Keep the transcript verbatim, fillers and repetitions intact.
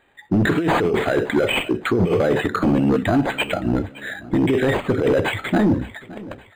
Größere Faltlastrukturbereiche kommen nur dann zustande, wenn die Reste relativ klein ist.